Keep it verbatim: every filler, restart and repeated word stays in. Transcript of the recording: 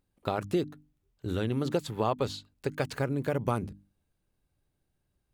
کارتِک! لٲنہ منٛز گژھ واپس تہٕ کتھہٕ کرنہِ کر بنٛد۔